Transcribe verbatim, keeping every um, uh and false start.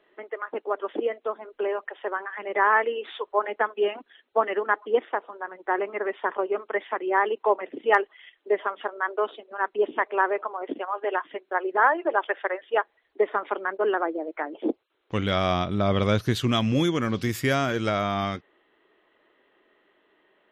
más de cuatrocientos empleos que se van a generar y supone también poner una pieza fundamental en el desarrollo empresarial y comercial de San Fernando, siendo una pieza clave, como decíamos, de la centralidad y de la referencia de San Fernando en la Bahía de Cádiz. Pues la, la verdad es que es una muy buena noticia la